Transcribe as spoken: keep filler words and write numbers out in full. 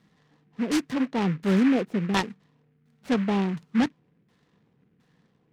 Hãy thông cảm với mẹ chồng bạn. Chồng bà mất